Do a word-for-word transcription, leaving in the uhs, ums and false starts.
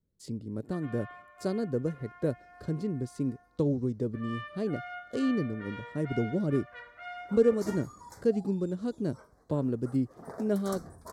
ꯁꯤꯡꯒꯤ ꯃꯇꯥꯡꯗ ꯆꯥꯟꯅꯗꯕ ꯍꯦꯛꯇ ꯈꯟꯖꯤꯟꯕꯁꯤꯡ ꯇꯧꯔꯣꯏꯗꯕꯅꯤ ꯍꯥꯏꯅ ꯑꯩꯅ ꯅꯉꯣꯟꯗ ꯍꯥꯏꯕꯗ ꯋꯥꯔꯦ꯫ ꯃꯔꯝ ꯑꯗꯨꯅ ꯀꯔꯤꯒꯨꯝꯕ ꯅꯍꯥꯛꯅ ꯄꯥꯝꯂꯕꯗꯤ ꯅꯍꯥꯛ